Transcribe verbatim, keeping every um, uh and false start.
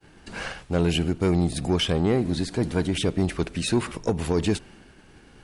Należy wypełnić zgłoszenie i uzyskać dwadzieścia pięć podpisów w obwodzie.